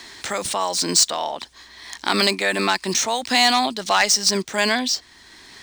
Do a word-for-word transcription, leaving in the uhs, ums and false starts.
profiles installed. I'm going to go to my control panel, devices and printers.